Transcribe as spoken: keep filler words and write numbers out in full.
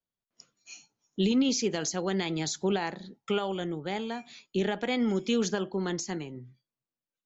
L'inici del següent any escolar clou la novel·la i reprèn motius del començament.